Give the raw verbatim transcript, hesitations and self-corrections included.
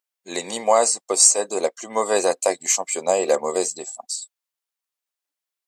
Les Nîmoises possèdent la plus mauvaise attaque du championnat et la mauvaise défense.